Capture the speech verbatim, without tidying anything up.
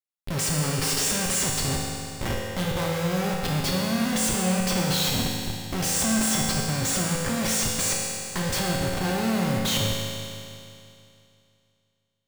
is most sensitive, and by more continuous irritation, the sensitiveness increases until the